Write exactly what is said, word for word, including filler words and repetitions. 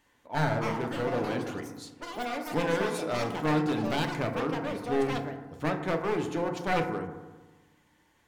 all of the photo entries. Winners of front and back cover include the front cover is George Pfeiffer,